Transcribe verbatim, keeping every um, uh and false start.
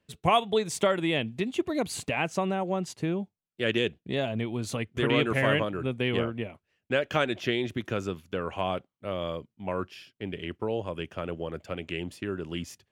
It's probably the start of the end. Didn't you bring up stats on that once too? Yeah, I did. Yeah, and it was like pretty they were under five hundred that they yeah. were. Yeah, that kind of changed because of their hot uh, March into April. How they kind of won a ton of games here to at least